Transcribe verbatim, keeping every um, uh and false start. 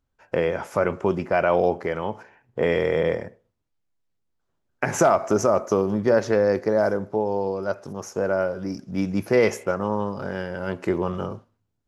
eh, a fare un po' di karaoke, no? Eh, Esatto, esatto, mi piace creare un po' l'atmosfera di, di- di festa, no? Eh, anche con,